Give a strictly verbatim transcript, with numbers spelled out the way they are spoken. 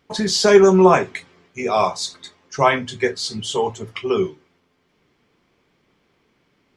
What is Salem like? He asked, trying to get some sort of clue.